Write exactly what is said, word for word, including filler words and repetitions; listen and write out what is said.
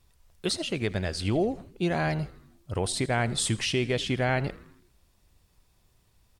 Összességében ez jó irány, rossz irány, szükséges irány.